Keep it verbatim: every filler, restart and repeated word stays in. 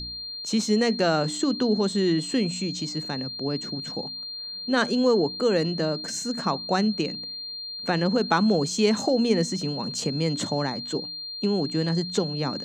其实那个速度或是顺序其实反而不会出错。那因为我个人的思考观点反而会把某些后面的事情往前面抽来做，因为我觉得那是重要的。